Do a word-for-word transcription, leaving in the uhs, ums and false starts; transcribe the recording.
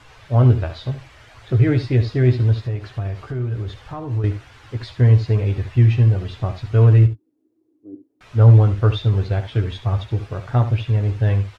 on the vessel. So here we see a series of mistakes by a crew that was probably experiencing a diffusion of responsibility. No one person was actually responsible for accomplishing anything.